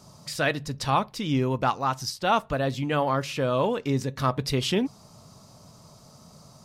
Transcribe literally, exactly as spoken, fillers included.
Excited to talk to you about lots of stuff, but as you know, our show is a competition.